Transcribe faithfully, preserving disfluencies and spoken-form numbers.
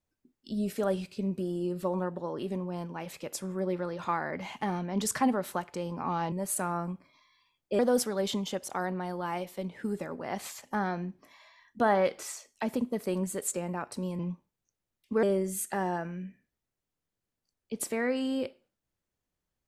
you feel like you can be vulnerable even when life gets really, really hard. Um, and just kind of reflecting on this song, where those relationships are in my life and who they're with. Um, but I think the things that stand out to me in is um, it's very